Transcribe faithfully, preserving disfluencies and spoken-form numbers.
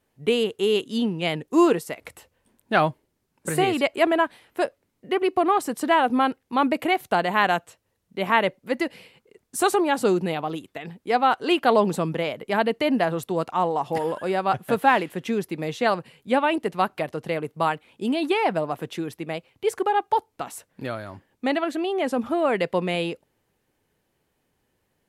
Det är ingen ursäkt. Ja, precis. Säg det, jag menar, för det blir på något sätt sådär att man, man bekräftar det här att det här är, vet du, så som jag såg ut när jag var liten. Jag var lika lång som bred. Jag hade tänder som stod åt alla håll och jag var förfärligt förtjust i mig själv. Jag var inte ett vackert och trevligt barn. Ingen jävel var förtjust i mig. De skulle bara pottas. Ja, ja. Men det var liksom ingen som hörde på mig.